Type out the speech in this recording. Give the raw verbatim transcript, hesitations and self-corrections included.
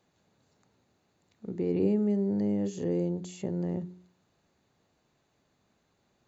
беременные женщины